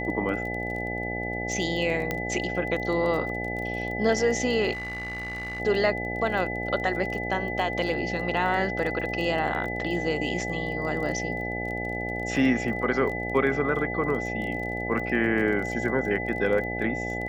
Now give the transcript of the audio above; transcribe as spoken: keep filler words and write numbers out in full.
un poco más. Sí, sí, porque tú, no sé si tú la, bueno, o tal vez que tanta televisión mirabas, pero creo que ella era actriz de Disney o algo así. Sí, sí, por eso, por eso la reconocí, porque sí se me hacía que ella era actriz,